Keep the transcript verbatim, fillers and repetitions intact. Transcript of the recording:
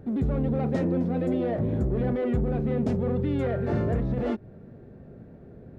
Bisogno che la sento in sale mie, vogliamo meglio che la senti pure tie, per essere